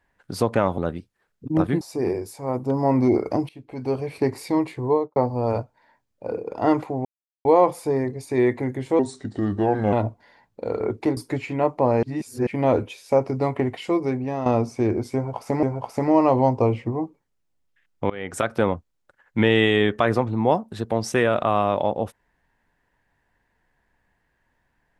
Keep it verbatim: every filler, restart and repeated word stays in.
Aucun à mon avis. T'as Oui, vu? c'est, ça demande un petit peu de réflexion, tu vois, car euh, euh, un pouvoir, c'est, c'est quelque chose qui te donne euh, euh, quelque que tu n'as pas. Et si tu n'as, tu- ça te donne quelque chose, eh bien, c'est c'est forcément, c'est forcément un avantage, tu vois. Oui, exactement. Mais par exemple, moi, j'ai pensé à, à-